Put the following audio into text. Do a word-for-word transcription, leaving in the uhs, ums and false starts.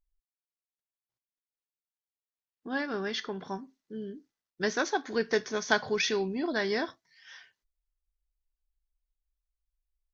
Ouais, ouais, ouais, je comprends. Mhm. Mais ça, ça pourrait peut-être s'accrocher au mur d'ailleurs.